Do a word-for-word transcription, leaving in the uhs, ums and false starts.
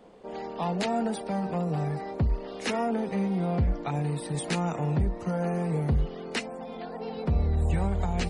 I wanna spend my life drowning in your eyes is my only prayer. Your eyes